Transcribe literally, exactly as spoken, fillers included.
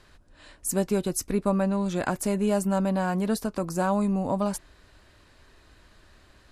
Svätý Otec pripomenul, že acédia znamená nedostatok záujmu o vlast